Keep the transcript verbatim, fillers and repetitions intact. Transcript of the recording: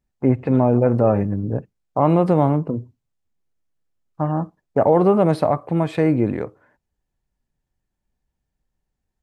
ihtimaller dahilinde. Anladım, anladım. Aha. Ya orada da mesela aklıma şey geliyor.